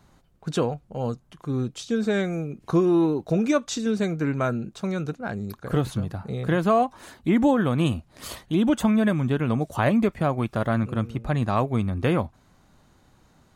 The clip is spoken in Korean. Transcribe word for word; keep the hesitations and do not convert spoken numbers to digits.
그죠. 어, 그 취준생, 그 공기업 취준생들만 청년들은 아니니까요. 그렇습니다. 그렇죠? 예. 그래서 일부 언론이 일부 청년의 문제를 너무 과잉 대표하고 있다라는 그런 음. 비판이 나오고 있는데요.